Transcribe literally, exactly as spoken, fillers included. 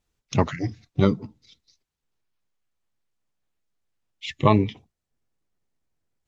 Okay. Ja, spannend.